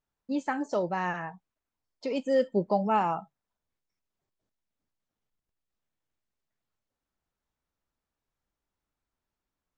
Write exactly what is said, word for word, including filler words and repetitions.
一上手吧，就一直补功吧。